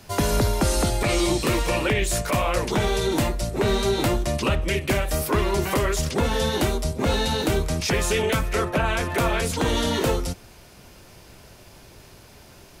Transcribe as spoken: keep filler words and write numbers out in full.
Blue, blue police car, woo, woo. Let me get through first, woo, woo. Chasing after bad guys, woo.